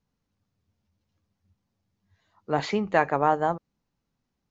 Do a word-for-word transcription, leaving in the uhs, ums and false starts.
La cinta acabada va ser llançada.